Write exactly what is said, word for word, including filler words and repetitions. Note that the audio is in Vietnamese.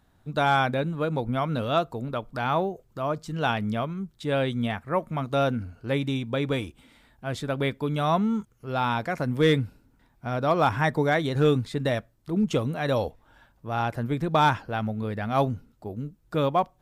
Chúng ta đến với một nhóm nữa cũng độc đáo, đó chính là nhóm chơi nhạc rock mang tên Lady Baby. À, sự đặc biệt của nhóm là các thành viên, à, đó là hai cô gái dễ thương, xinh đẹp, đúng chuẩn idol. Và thành viên thứ ba là một người đàn ông cũng cơ bắp